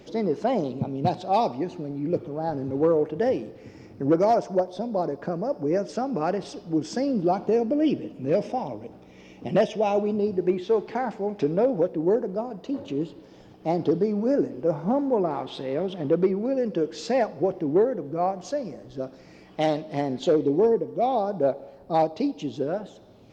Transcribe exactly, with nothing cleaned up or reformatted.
anything. I mean, that's obvious when you look around in the world today. And regardless of what somebody come up with, somebody will seem like they'll believe it and they'll follow it. And that's why we need to be so careful to know what the Word of God teaches and to be willing to humble ourselves and to be willing to accept what the Word of God says. Uh, and, and so the Word of God uh, uh, teaches us